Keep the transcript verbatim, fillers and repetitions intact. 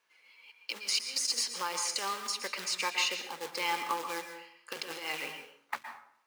It was used to supply stones for construction of a dam over Godavari.